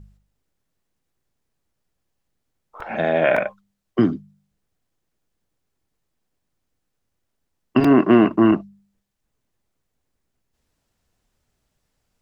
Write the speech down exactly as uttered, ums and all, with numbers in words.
へえ。うん。うんうんうん。